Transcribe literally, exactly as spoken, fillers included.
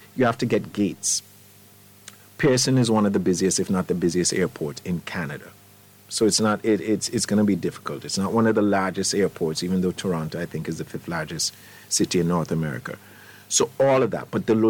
you have to get gates. Pearson is one of the busiest, if not the busiest airport in Canada. So it's not it, it's it's going to be difficult. It's not one of the largest airports, even though Toronto, I think, is the fifth largest city in North America. So all of that. But the